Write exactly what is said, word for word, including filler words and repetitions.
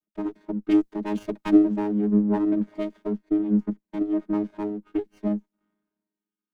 Don't think that I should undervalue the warm and faithful feelings of any of my fellow creatures.